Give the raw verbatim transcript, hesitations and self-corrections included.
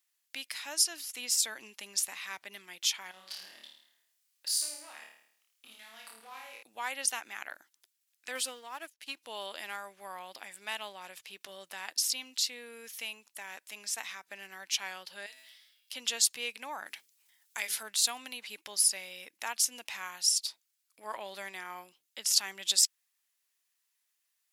because of these certain things that happened in my childhood, so what? You know, like, why, why does that matter? There's a lot of people in our world, I've met a lot of people that seem to think that things that happen in our childhood can just be ignored. I've heard so many people say, that's in the past, we're older now, it's time to just